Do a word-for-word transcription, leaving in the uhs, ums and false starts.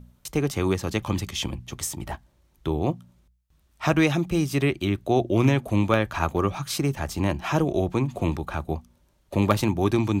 해시태그 제우의 서재 검색해 주시면 좋겠습니다. 또 하루에 한 페이지를 읽고 오늘 공부할 각오를 확실히 다지는 하루 오 분 공부 각오. 공부하시는 모든 분들